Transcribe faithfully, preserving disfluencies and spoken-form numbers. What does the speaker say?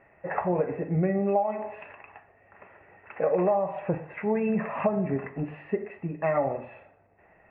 let's call it, is it Moonlight? It will last for three hundred sixty hours.